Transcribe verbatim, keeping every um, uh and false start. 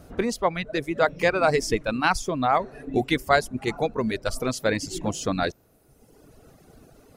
principalmente devido à queda da receita nacional, o que faz com que comprometa as transferências constitucionais.